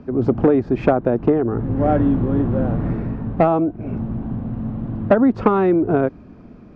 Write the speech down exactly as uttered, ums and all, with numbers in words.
It was the police that shot that camera. Why do you believe that? Um, every time uh,